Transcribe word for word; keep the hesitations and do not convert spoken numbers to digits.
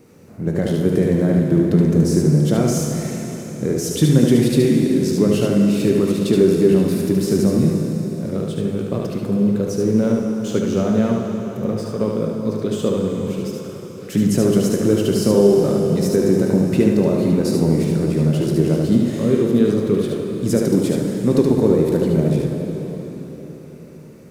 Lekarze weterynarii był to intensywny czas. Z czym najczęściej zgłaszali się właściciele zwierząt w tym sezonie? Raczej wypadki komunikacyjne, przegrzania oraz choroby odkleszczowe mimo wszystko. Czyli cały czas te kleszcze są no, niestety taką piętą achillesową, jeśli chodzi o nasze zwierzaki. No i również zatrucia. I zatrucia. No to po kolei w takim razie.